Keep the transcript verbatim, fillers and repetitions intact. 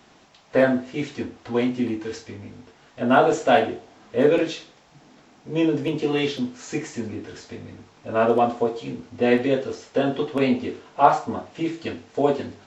ten, fifteen, twenty liters per minute. Another study, average minute ventilation sixteen liters per minute. Another one fourteen, diabetes ten to twenty, asthma fifteen, fourteen,